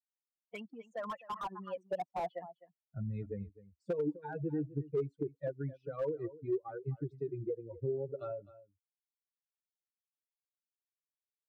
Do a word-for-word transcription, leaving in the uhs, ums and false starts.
Thank you so much for having me. It's been a pleasure. Amazing. So as it is the case with every show, if you are interested in getting a hold of